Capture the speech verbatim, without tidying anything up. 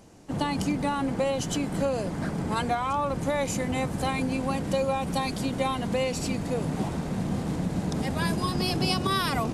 I think you done the best you could. Under all the pressure and everything you went through, I think you done the best you could. Everybody want me to be a model.